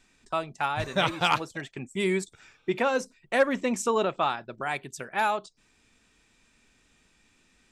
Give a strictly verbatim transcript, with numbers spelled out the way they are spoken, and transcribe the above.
tongue-tied and maybe some listeners confused because everything's solidified. The brackets are out.